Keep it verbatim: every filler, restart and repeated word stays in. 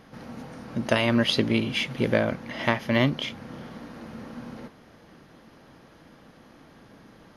The diameter should be should be about half an inch.